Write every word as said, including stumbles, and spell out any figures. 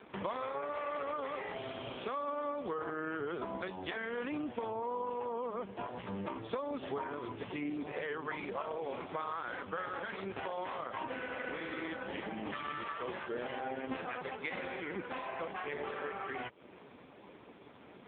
So worth the yearning for, so swell to keep every old fire burning for. We've been so grand at the game, so carefree.